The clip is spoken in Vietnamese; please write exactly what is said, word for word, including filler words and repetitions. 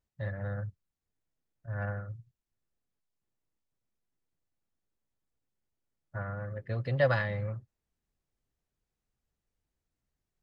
À, à, à, kiểu kiểm tra bài.